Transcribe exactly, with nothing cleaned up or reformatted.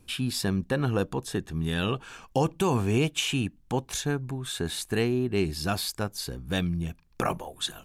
větší jsem tenhle pocit měl, o to větší potřebu se strejdy zastat se ve mně probouzel.